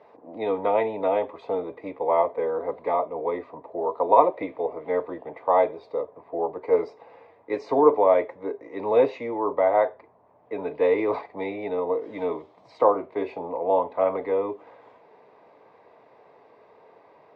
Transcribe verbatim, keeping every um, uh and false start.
you know, ninety-nine percent of the people out there have gotten away from pork. A lot of people have never even tried this stuff before because it's sort of like, the, unless you were back in the day like me, you know, you know, started fishing a long time ago,